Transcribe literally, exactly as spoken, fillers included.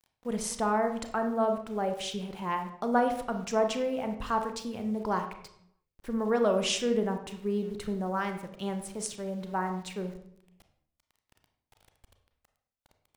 What a starved, unloved life she had had, a life of drudgery and poverty and neglect. For Marilla was shrewd enough to read between the lines of Anne's history and divine truth.